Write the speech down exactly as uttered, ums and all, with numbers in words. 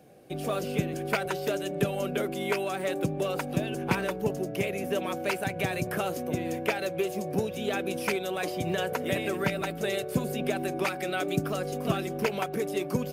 Trust shit, tried to shut the door on Durkee, yo, I had to bust him. I done put Bugattis in my face, I got it custom. Got a bitch who bougie, I be treating her like she nuts. At the red light playing Tootsie, got the Glock and I be clutching. Probably put my picture in Gucci.